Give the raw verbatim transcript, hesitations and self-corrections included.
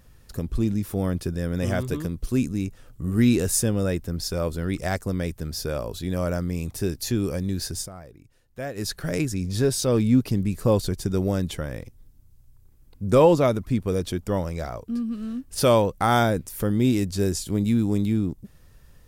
completely foreign to them, and they have mm-hmm. to completely re-assimilate themselves and re-acclimate themselves, you know what I mean, to, to a new society. That is crazy, just so you can be closer to the one train. Those are the people that you're throwing out. Mm-hmm. So I, for me, it just, when you, when you,